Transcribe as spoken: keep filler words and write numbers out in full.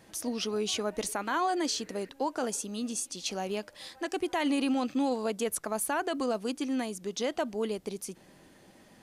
Обслуживающего персонала насчитывает около семидесяти человек. На капитальный ремонт нового детского сада было выделено из бюджета более тридцати.